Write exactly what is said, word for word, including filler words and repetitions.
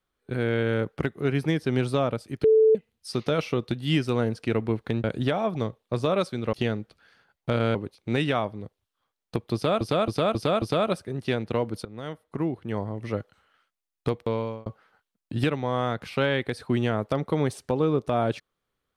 е, при, різниця між зараз і тоді, це те, що тоді Зеленський робив явно, а зараз він робить е, неявно. Тобто зараз, зараз, зараз, зараз, зараз контент робиться навкруг нього вже. Тобто Єрмак, ще якась хуйня, там комусь спалили тачку.